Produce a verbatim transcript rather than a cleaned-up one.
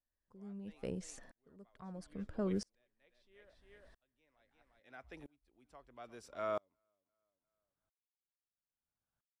gloomy face. It looked almost composed. And I think we, we talked about this. Uh,